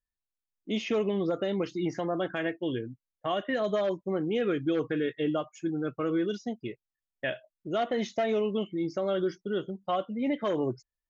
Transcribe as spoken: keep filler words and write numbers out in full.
İş yorgunluğu zaten en başta insanlardan kaynaklı oluyor. Tatil adı altında niye böyle bir otele elli altmış bin lira para bayılırsın ki? Ya, zaten işten yorulgunsun, insanlarla görüşüp duruyorsun. Tatilde yine kalabalık.